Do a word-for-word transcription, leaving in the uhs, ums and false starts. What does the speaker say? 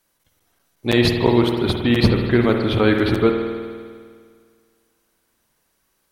Neist kogustes piisab külmetushaiguse